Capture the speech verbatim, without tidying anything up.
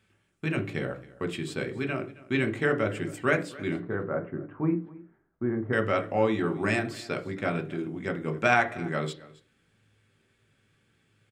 We don't care what you say. We don't, we don't care about your threats. We don't care about your tweets. We don't care about all your rants that we got to do. We got to go back and we got to